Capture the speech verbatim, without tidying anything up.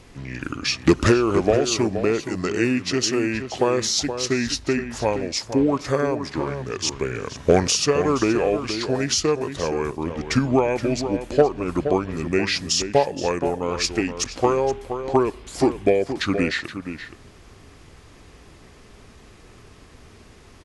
years. The pair have also met in the A H S A Class six A state finals four times during that span. On Saturday, August twenty-seventh, however, the two rivals will partner to bring the nation's spotlight on our state's proud prep football tradition.